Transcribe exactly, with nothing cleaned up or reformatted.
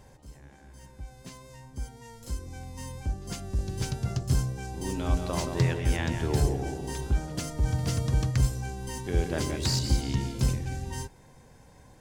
Vous n'entendez rien d'autre que la musique.